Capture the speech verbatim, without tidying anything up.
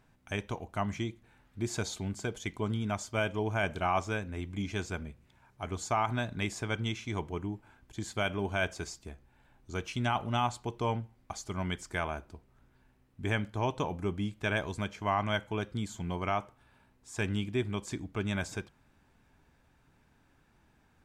a je to okamžik, kdy se Slunce přikloní na své dlouhé dráze nejblíže Zemi a dosáhne nejsevernějšího bodu při své dlouhé cestě. Začíná u nás potom astronomické léto. Během tohoto období, které je označováno jako letní slunovrat, se nikdy v noci úplně nesetí.